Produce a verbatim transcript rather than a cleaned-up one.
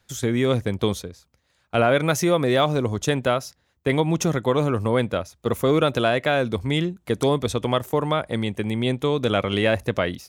sucedido desde entonces. Al haber nacido a mediados de los ochentas, tengo muchos recuerdos de los noventas, pero fue durante la década del dos mil que todo empezó a tomar forma en mi entendimiento de la realidad de este país.